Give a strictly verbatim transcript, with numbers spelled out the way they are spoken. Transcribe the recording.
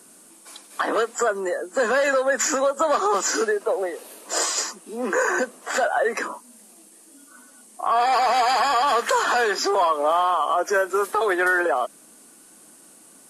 哎呦我真的这辈子都没吃过这么好吃的东西。嗯，再来一口。啊，太爽了，简直透心儿了。